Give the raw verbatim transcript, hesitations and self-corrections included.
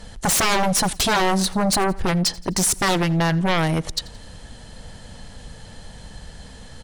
The silence of tears once opened, the despairing man writhed.